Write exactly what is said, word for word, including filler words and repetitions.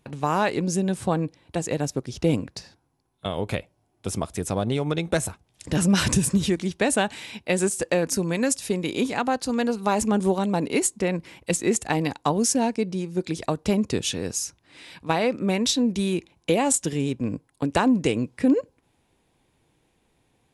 war im Sinne von, dass er das wirklich denkt. Ah, okay. Das macht es jetzt aber nicht unbedingt besser. Das macht es nicht wirklich besser. Es ist äh, zumindest, finde ich, aber zumindest weiß man, woran man ist, denn es ist eine Aussage, die wirklich authentisch ist. Weil Menschen, die erst reden und dann denken,